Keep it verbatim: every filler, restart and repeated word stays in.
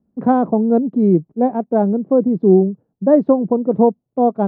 ค่าของเงินกีบและอัตราเงินเฟ้อที่สูงได้ส่งผลกระทบต่อการ